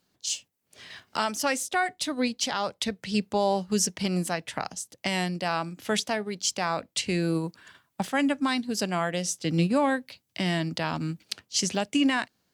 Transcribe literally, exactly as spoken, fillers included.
Um, so I start to reach out to people whose opinions I trust. And um, first I reached out to a friend of mine who's an artist in New York, and um, she's Latina.